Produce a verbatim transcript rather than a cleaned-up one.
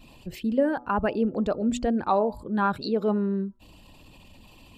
für viele, aber eben unter Umständen auch nach ihrem